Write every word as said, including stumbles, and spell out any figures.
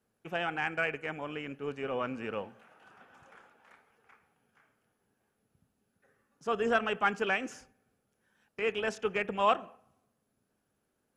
five on Android came only in two thousand ten. So these are my punchlines. Take less to get more.